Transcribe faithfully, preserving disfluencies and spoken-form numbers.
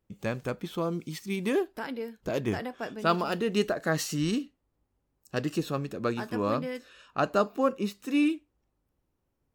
time, tapi suami isteri dia tak ada. Tak ada. Tak dapat benda. Sama ada dia tak kasih, ada kes suami tak bagi ataupun keluar, dia... ataupun isteri